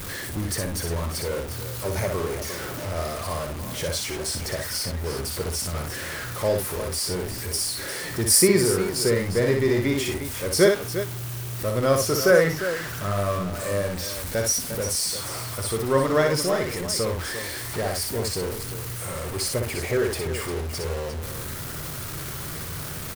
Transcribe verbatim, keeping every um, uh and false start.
we tend to want to elaborate uh, on gestures and texts and words, but it's not called for. It's, it's, it's Caesar saying Bene Vidi Vici. That's it. That's it. Nothing else to say. Um, and that's that's that's what the Roman rite is like. And so, yeah, I'm supposed to uh, respect your heritage with. Uh,